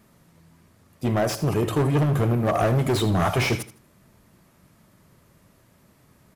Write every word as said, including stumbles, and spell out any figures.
Die meisten Retroviren können nur einige somatische